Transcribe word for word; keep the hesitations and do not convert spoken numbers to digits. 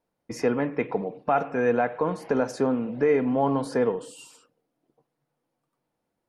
oficialmente como parte de la constelación de Monoceros.